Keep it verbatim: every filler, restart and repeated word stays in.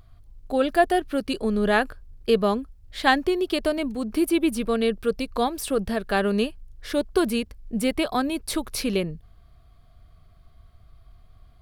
কলকাতার প্রতি অনুরাগ এবং শান্তিনিকেতনে বুদ্ধিজীবী জীবনের প্রতি কম শ্রদ্ধার কারণে সত্যজিৎ যেতে অনিচ্ছুক ছিলেন।